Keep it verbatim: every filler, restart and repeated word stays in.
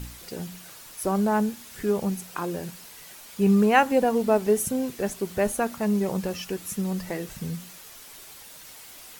sondern für uns alle. Je mehr wir darüber wissen, desto besser können wir unterstützen und helfen.